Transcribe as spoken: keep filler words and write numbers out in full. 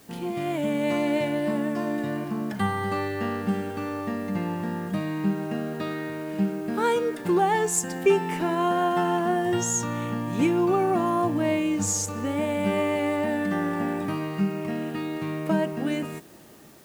care. I'm blessed because you were always there.